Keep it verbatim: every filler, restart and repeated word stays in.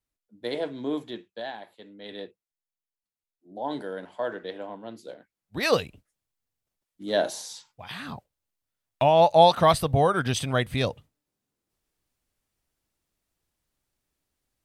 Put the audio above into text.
they have moved it back and made it longer and harder to hit home runs there. Really? Yes. Wow. All all across the board or just in right field?